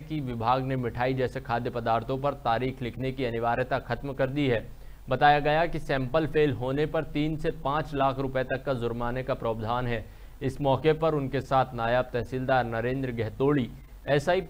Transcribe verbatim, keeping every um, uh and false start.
कि विभाग ने मिठाई जैसे खाद्य पदार्थों पर तारीख लिखने की अनिवार्यता खत्म कर दी है। बताया गया कि सैंपल फेल होने पर तीन से पाँच लाख रुपए तक का जुर्माने का प्रावधान है। इस मौके पर उनके साथ नायब तहसीलदार नरेंद्र गहतोड़ी, एसआई